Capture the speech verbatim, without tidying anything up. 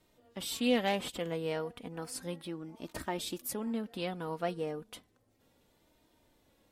Aschia resta la glieud en nossa regiun e trai schizun neutier nova glieud.